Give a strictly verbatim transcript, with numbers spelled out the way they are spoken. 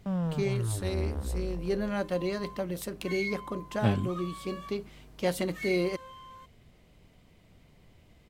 que se, se dieran a la tarea de establecer querellas contra mm. los dirigentes que hacen este